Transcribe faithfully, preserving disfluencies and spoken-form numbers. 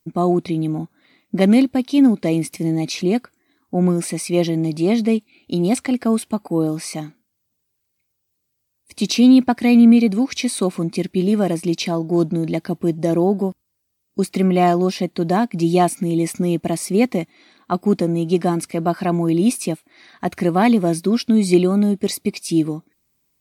По-утреннему Ганель покинул таинственный ночлег, умылся свежей надеждой и несколько успокоился. В течение по крайней мере двух часов он терпеливо различал годную для копыт дорогу, устремляя лошадь туда, где ясные лесные просветы, окутанные гигантской бахромой листьев, открывали воздушную зеленую перспективу,